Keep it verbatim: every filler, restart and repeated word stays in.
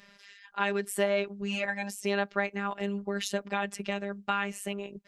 I would say we are going to stand up right now and worship God together by singing.